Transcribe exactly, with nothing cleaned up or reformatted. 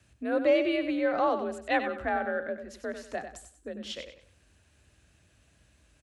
No baby of a year old was ever prouder of his first steps than Shafe.